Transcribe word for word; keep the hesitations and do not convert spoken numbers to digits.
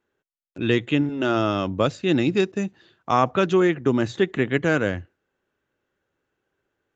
لیکن آ، بس یہ نہیں دیتے. آپ کا جو ایک ڈومیسٹک کرکٹر ہے